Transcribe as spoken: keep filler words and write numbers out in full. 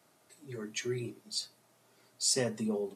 "Your dreams," said the old